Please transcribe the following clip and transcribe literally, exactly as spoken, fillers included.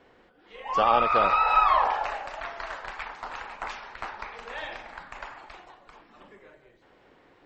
to Hanukkah.